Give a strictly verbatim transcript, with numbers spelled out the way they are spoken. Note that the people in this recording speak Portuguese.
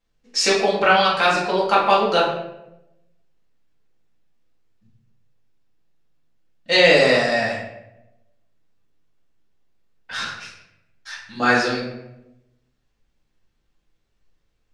Se eu comprar uma casa e colocar para alugar. É, mas eu